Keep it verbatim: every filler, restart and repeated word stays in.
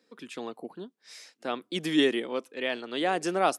выключил на кухне. Там и двери, вот реально. Но я один раз